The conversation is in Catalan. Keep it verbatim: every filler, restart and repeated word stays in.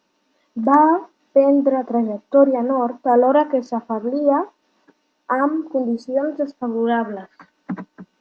Va prendre trajectòria nord alhora que s'afeblia amb condicions desfavorables.